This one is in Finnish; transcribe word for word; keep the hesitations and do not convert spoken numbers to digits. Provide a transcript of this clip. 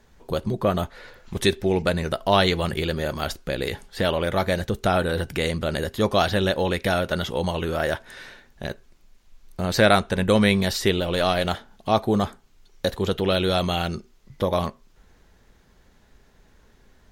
mukana, mutta sitten Pulbenilta aivan ilmiömäistä peliä. Siellä oli rakennettu täydelliset gameplanit, että jokaiselle oli käytännössä oma lyöjä. Serantini Dominguez sille oli aina akuna, että kun se tulee lyömään tokan